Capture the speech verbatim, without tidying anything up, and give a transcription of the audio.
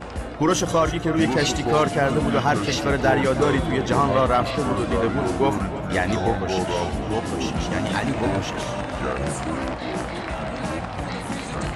کوروش خارجی که روی کشتی کار کرده بود و هر کشور دریاداری توی جهان را رفته بود و دیده بود گفت یعنی بکشش بکشش یعنی علی بکشش.